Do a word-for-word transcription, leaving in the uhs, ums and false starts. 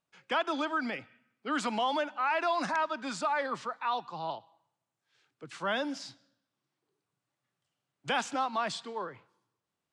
God delivered me. There was a moment I don't have a desire for alcohol. But friends, that's not my story.